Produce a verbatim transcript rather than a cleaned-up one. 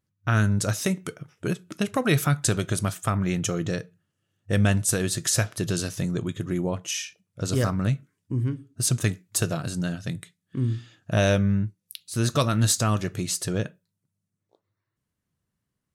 And I think there's probably a factor because my family enjoyed it. It meant that it was accepted as a thing that we could rewatch as a yeah. family. Mm-hmm. There's something to that, isn't there, I think? Mm. Um, so there's got that nostalgia piece to it.